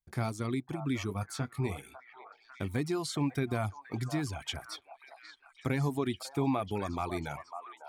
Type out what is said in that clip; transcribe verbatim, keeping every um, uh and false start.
kázali približovať sa k nej. Vedel som teda, kde začať. Prehovoriť to ma bola malina.